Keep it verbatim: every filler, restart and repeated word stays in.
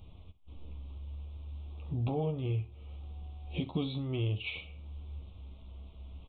Бонни и Кузьмич.